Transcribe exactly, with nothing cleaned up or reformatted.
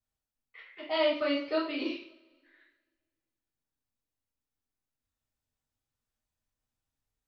É, e foi isso que eu vi.